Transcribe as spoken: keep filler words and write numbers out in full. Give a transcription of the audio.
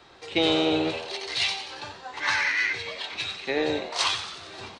King. Okay.